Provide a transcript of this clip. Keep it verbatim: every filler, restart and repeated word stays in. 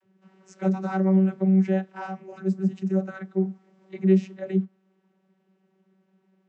Skatadarmam nepomůže a mohli jsme si čtyři otárku, i když Eli